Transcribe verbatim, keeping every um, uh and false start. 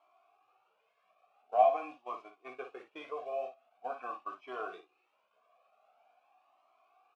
Robbins was an indefatigable worker for charity.